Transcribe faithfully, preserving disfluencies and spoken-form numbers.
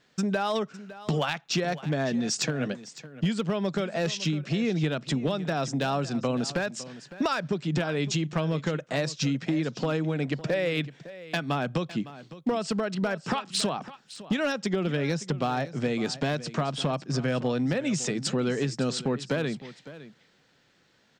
dollars Blackjack Madness tournament. Use the promo code S G P and get up to one thousand dollars in bonus bets. MyBookie dot A G promo code S G P to play, win, and get paid at MyBookie. We're also brought to you by PropSwap. You don't have to go to Vegas to buy Vegas bets. PropSwap is available in many states where there is no sports betting.